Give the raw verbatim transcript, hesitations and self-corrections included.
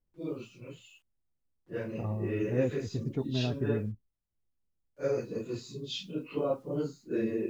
görürsünüz. Yani Aa, e, evet, Efes'i Efes'in çok merak içinde, ediyorum. evet, Efes'in içinde tur atmanız e,